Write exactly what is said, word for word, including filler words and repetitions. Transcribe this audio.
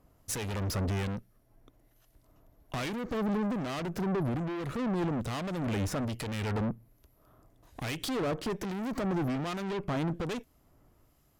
சேகரம் சஞ்சயன். ஐரோப்பாவிலிருந்து நாடு திரும்ப விரும்புவர்கள் மேலும் தாமதங்களை சந்திக்க நேரிடும். ஐக்கிய வாக்கியத்திலிருந்து தமது விமானங்கள் பயணிப்பதை